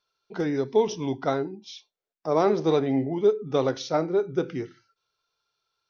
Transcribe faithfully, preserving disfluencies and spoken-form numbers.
conquerida pels lucans abans de la vinguda d'Alexandre d'Epir.